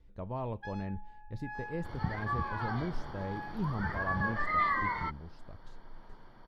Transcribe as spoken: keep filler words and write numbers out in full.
valkoinen, ja sitten estetään se, että se musta ei ihan pala mustaksi, pikimustaksi.